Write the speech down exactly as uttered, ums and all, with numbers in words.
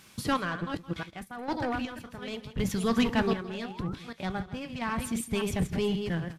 Essa outra criança também que precisou do encaminhamento, ela teve a assistência feita